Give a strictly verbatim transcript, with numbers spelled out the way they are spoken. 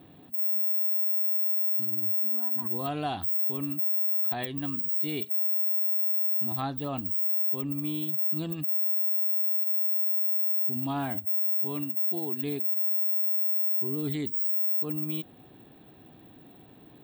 গোৱালাคนขายน้ำเจมหาจรคนมีเงินกุมารคนผู้เล็กปุโรหิตคนมี